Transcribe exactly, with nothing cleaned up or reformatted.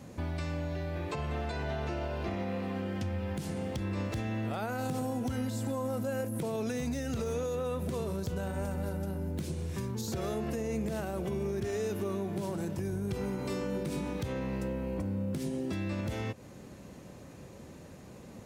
I always swore that falling in love was not something I would ever want to do.